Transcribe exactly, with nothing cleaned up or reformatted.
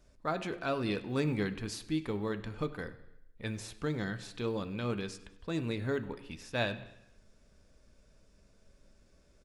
Roger Elliott lingered to speak a word to Hooker, and Springer, still unnoticed, plainly heard what he said.